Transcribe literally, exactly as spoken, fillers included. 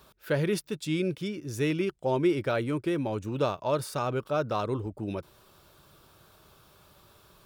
فہرست چین کی ذیلی قومی اکائیوں کے موجودہ اور سابقہ دار الحکومت